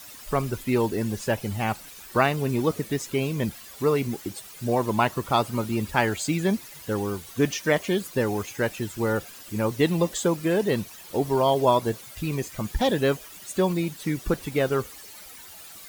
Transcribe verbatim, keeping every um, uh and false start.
from the field in the second half. Brian, when you look at this game, and really it's more of a microcosm of the entire season, there were good stretches. There were stretches where, you know, didn't look so good. And overall, while the team is competitive, still need to put together